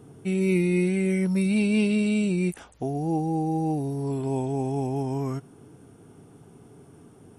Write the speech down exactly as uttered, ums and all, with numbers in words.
Hear me, O Lord.